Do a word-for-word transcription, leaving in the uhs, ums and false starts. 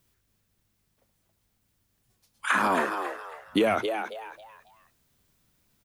Wow. Yeah. Yeah.